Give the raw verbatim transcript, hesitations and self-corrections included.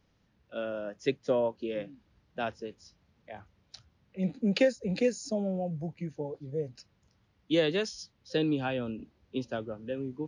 uh, TikTok. Yeah, mm. that's it. Yeah. In in case in case someone won't book you for event. Yeah, just send me hi on Instagram. Then we go